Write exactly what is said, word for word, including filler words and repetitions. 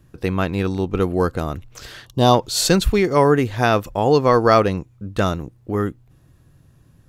that they might need a little bit of work on. Now, since we already have all of our routing done, we're